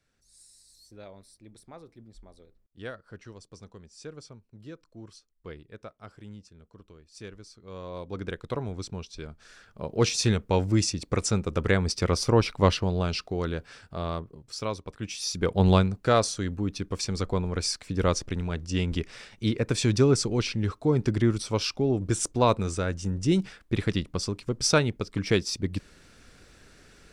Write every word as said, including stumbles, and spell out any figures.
всегда он либо смазывает, либо не смазывает. Я хочу вас познакомить с сервисом GetCoursePay. Это охренительно крутой сервис, благодаря которому вы сможете очень сильно повысить процент одобряемости рассрочек в вашей онлайн-школе, сразу подключите себе онлайн-кассу и будете по всем законам Российской Федерации принимать деньги. И это все делается очень легко, интегрируется в вашу школу бесплатно за один день. Переходите по ссылке в описании, подключайте себе GetCoursePay.